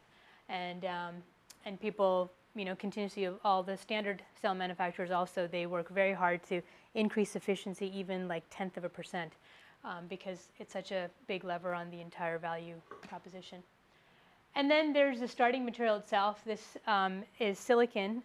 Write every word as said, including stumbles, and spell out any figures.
And, um, and people, you know, continuously, all the standard cell manufacturers also, they work very hard to increase efficiency even like tenth of a percent um, because it's such a big lever on the entire value proposition. And then there's the starting material itself. This um, is silicon,